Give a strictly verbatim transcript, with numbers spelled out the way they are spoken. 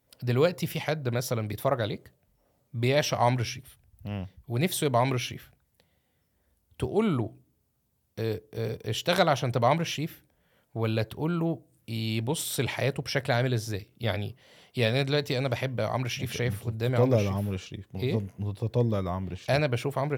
دلوقتي في حد مثلا بيتفرج عليك بيعشق عمرو الشريف م. ونفسه يبقى عمرو الشريف، تقول له اه اه اشتغل عشان تبقى عمرو الشريف، ولا تقول له يبص لحياته بشكل عامل ازاي؟ يعني يعني دلوقتي انا بحب عمرو الشريف، شايف قدامي عمرو الشريف، متطلع لعمرو الشريف، متطلع لعمرو الشريف. انا بشوف عمرو